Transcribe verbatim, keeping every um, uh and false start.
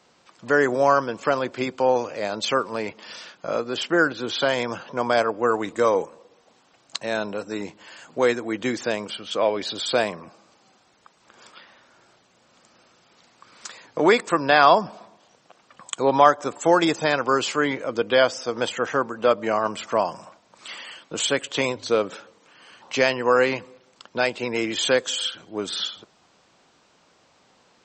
very warm and friendly people, and certainly uh, the Spirit is the same no matter where we go. And uh, the way that we do things is always the same. A week from now, it will mark the fortieth anniversary of the death of Mister Herbert W. Armstrong. The sixteenth of January, nineteen eighty-six was